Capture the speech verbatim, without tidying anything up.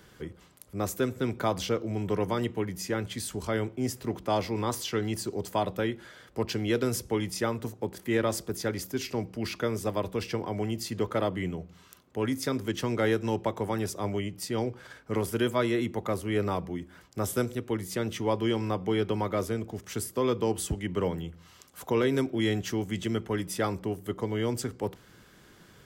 W następnym kadrze umundurowani policjanci słuchają instruktażu na strzelnicy otwartej, po czym jeden z policjantów otwiera specjalistyczną puszkę z zawartością amunicji do karabinu. Policjant wyciąga jedno opakowanie z amunicją, rozrywa je i pokazuje nabój. Następnie policjanci ładują naboje do magazynków przy stole do obsługi broni. W kolejnym ujęciu widzimy policjantów wykonujących pod